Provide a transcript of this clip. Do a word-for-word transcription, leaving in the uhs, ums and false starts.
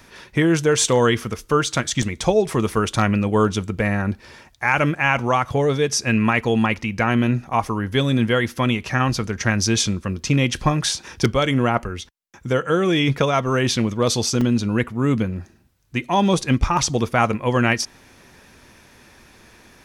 Here's their story for the first time, excuse me, told for the first time in the words of the band. Adam Ad Rock Horowitz and Michael Mike D. Diamond offer revealing and very funny accounts of their transition from the teenage punks to budding rappers. Their early collaboration with Russell Simmons and Rick Rubin, the almost impossible to fathom overnight